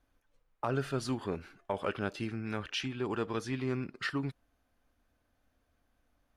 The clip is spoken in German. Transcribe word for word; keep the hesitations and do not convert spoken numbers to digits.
Alle Versuche, auch Alternativen nach Chile oder Brasilien, schlugen